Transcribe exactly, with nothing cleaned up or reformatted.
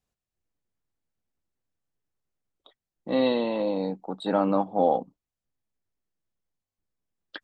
えー、こちらの方。